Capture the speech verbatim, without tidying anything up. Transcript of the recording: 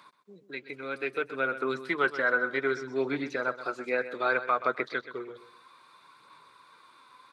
लेकिन वो देखो तुम्हारा दोस्त ही बचा रहा था, फिर उस वो भी बेचारा फँस गया तुम्हारे पापा के चक्कर में।